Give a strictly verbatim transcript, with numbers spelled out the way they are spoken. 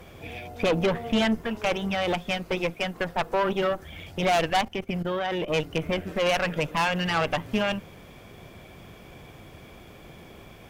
O sea, yo siento el cariño de la gente, yo siento ese apoyo, y la verdad es que sin duda el, el que eso se vea reflejado en una votación